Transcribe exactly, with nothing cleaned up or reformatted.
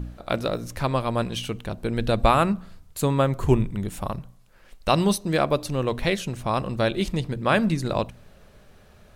also als Kameramann in Stuttgart, bin mit der Bahn zu meinem Kunden gefahren. Dann mussten wir aber zu einer Location fahren und weil ich nicht mit meinem Dieselauto